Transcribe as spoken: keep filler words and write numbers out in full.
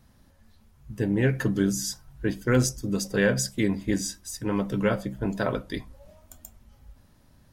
Demirkubuz refers to Dostoyevsky in his cinematographic mentality.